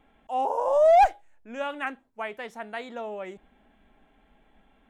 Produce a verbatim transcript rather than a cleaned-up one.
โอ้ยเรื่องนั้นไว้ใจฉันได้เลย